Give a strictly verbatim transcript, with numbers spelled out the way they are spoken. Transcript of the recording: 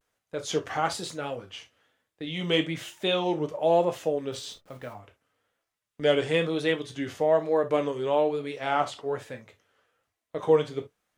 that surpasses knowledge, that you may be filled with all the fullness of God. Now to him who is able to do far more abundantly than all that we ask or think, according to the